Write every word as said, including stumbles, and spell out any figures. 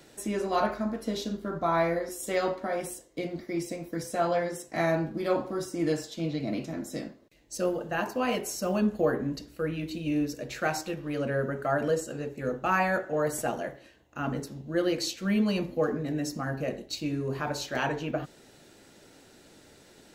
He has a lot of competition for buyers, sale price increasing for sellers, and we don't foresee this changing anytime soon. So that's why it's so important for you to use a trusted realtor, regardless of if you're a buyer or a seller. Um, it's really extremely important in this market to have a strategy behind